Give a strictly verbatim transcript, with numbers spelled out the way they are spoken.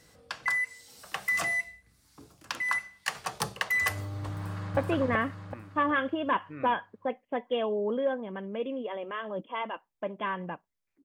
ก็จริงนะทางทางที่แบบสเกลเรื่องเนี่ยมันไม่ได้มีอะไรมากเลยแค่แบบเป็นการแบบ